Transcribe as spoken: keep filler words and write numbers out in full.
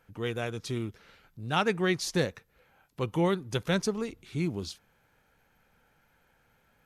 Great attitude. Not a great stick. But Gordon, defensively, he was